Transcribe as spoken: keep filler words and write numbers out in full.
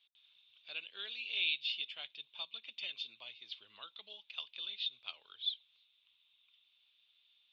At an early age, he attracted public attention by his remarkable calculation powers.